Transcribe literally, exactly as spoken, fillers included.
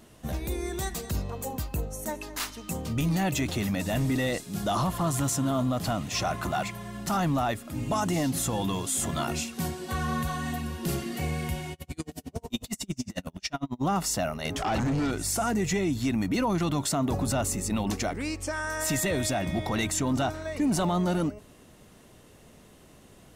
Binlerce kelimeden bile daha fazlasını anlatan şarkılar. Time Life Body and Soul'u sunar. İki C D'den oluşan Love Serenade albümü sadece yirmi bir euro doksan dokuza sizin olacak. Size özel bu koleksiyonda tüm zamanların